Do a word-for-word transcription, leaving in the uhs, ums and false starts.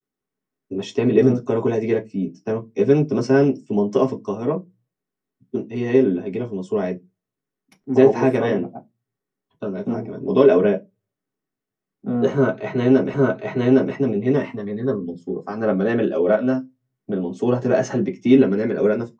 مش تعمل ايفنت مم. القاهره كلها هتيجي لك فيه، انت تعمل ايفنت مثلا في منطقه في القاهره، تكون هي هي اللي هتجي لك في المنصوره عادي. ما زائد هو في حاجه بص اقول لك كمان، على حاجه. استنى في حاجه مم. كمان، موضوع الاوراق. مم. احنا احنا هنا احنا احنا هنا احنا من هنا احنا من هنا من المنصوره، فاحنا لما نعمل اوراقنا من المنصوره هتبقى اسهل بكتير لما نعمل اوراقنا في